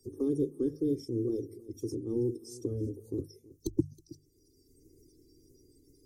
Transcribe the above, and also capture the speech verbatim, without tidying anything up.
a private recreational lake which is an old stone quarry.